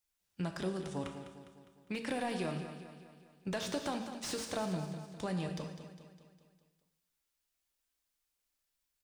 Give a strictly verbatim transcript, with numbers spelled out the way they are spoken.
Накрыло двор. Микрорайон. Да что там всю страну, планету.